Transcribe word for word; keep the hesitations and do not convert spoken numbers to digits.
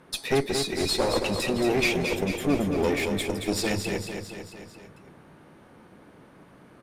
This papacy saw a continuation of improving relations with Byzantium.